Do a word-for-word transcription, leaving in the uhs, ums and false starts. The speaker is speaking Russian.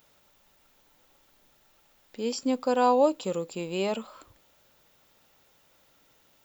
песня караоке руки вверх